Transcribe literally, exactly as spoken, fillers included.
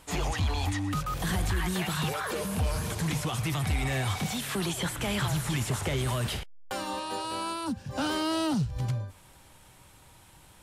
Zéro limite. Radio libre. Tous les soirs dès vingt et une heures. Diffoulé sur Skyrock. Diffoulé sur Skyrock.